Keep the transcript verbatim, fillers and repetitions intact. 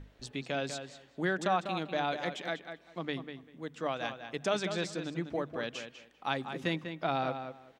is because we're talking about, actually, I, let me withdraw that. It does exist in the Newport Bridge. I think uh,